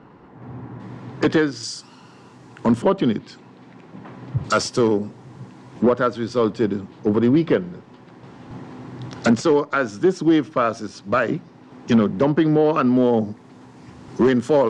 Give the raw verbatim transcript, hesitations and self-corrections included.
It is unfortunate as to what has resulted over the weekend. And so as this wave passes by, you know, dumping more and more rainfall